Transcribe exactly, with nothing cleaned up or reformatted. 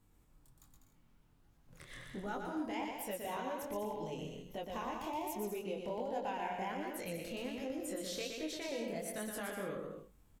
Welcome back to Balance Boldly, the podcast where we get bold about our balance and campaign to shake the shame that stunts our growth.